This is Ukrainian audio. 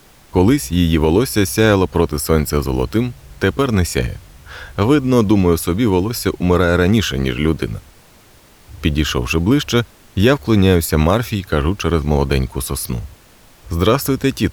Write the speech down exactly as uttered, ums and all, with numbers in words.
Колись її волосся сяяло проти сонця золотим, тепер не сяє. Видно, думаю собі, волосся умирає раніше, ніж людина. Підійшовши ближче, я вклоняюся Марфі й кажу через молоденьку сосну: «Здрастуйте, тітко.